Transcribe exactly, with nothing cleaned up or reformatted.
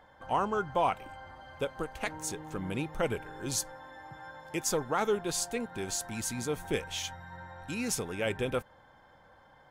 armored body that protects it from many predators. It's a rather distinctive species of fish, easily identified